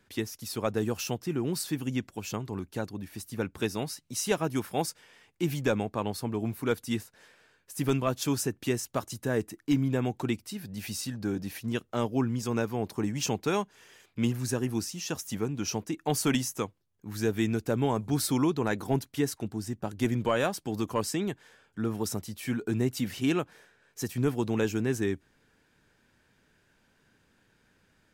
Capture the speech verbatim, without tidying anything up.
pièce qui sera d'ailleurs chantée le onze février prochain dans le cadre du festival Présence, ici à Radio France, évidemment par l'ensemble Roomful of Teeth. Stephen Bradshaw, cette pièce Partita est éminemment collective, difficile de définir un rôle mis en avant entre les huit chanteurs, mais il vous arrive aussi, cher Stephen, de chanter en soliste. Vous avez notamment un beau solo dans la grande pièce composée par Gavin Bryars pour The Crossing. L'œuvre s'intitule A Native Hill. C'est une œuvre dont la genèse est